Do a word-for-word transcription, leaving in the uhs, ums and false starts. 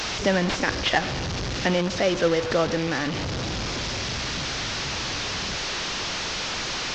wisdom and stature, and in favour with God and man.